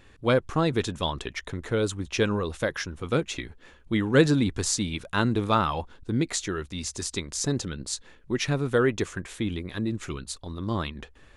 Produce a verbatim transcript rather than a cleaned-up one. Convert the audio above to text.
Where private advantage concurs with general affection for virtue, we readily perceive and avow the mixture of these distinct sentiments, which have a very different feeling and influence on the mind.